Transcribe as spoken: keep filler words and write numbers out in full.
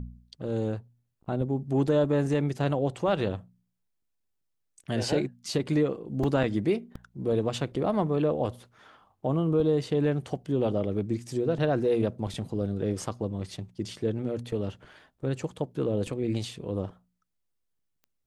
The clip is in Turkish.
Ee, Hani bu buğdaya benzeyen bir tane ot var ya. Yani Aha. şek- şekli buğday gibi, böyle başak gibi ama böyle ot. Onun böyle şeylerini topluyorlar da böyle biriktiriyorlar. Herhalde ev yapmak için kullanıyorlar, evi saklamak için. Girişlerini mi örtüyorlar? Böyle çok topluyorlar da, çok ilginç o da.